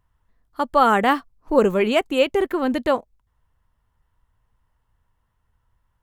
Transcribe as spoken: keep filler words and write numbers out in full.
அப்பாடா, ஒரு வழியா தியேட்டருக்கு வந்துட்டோம்.